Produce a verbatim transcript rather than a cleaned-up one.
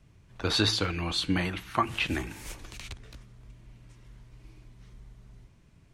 The cistern was malfunctioning.